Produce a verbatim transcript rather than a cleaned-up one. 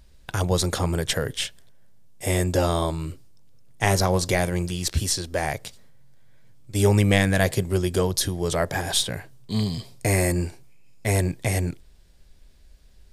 I wasn't coming to church. And um, as I was gathering these pieces back, the only man that I could really go to was our pastor. Mm. And and and